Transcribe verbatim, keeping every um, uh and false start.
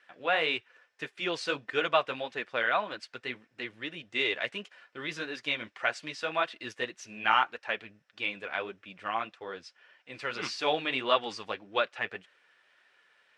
way to feel so good about the multiplayer elements, but they they really did. I think the reason that this game impressed me so much is that it's not the type of game that I would be drawn towards in terms of so many levels of like what type of